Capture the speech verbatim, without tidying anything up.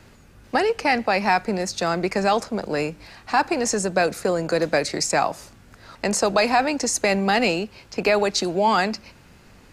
Money can't buy happiness, John, because ultimately, happiness is about feeling good about yourself. And so by having to spend money to get what you want,